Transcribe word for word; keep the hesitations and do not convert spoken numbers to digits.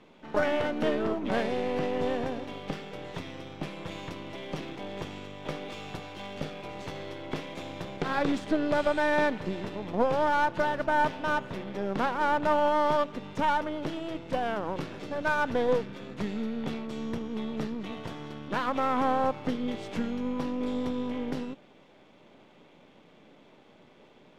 brand new man. I used to love a man, even more I brag about my freedom. I know one could tie me down, and I met you. Now my heart beats true.